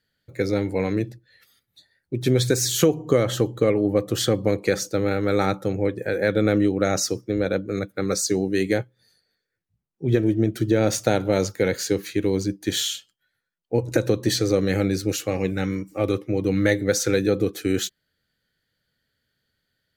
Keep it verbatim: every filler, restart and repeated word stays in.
a kezem valamit. Úgyhogy most ezt sokkal-sokkal óvatosabban kezdtem el, mert látom, hogy erre nem jó rászokni, mert ennek nem lesz jó vége. Ugyanúgy, mint ugye a Star Wars Galaxy of Heroes, itt is, ott, tehát ott is az a mechanizmus van, hogy nem adott módon megveszel egy adott hőst,